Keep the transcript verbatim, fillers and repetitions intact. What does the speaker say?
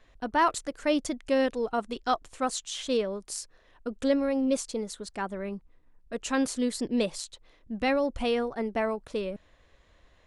About the cratered girdle of the upthrust shields, a glimmering mistiness was gathering, a translucent mist, beryl pale and beryl clear.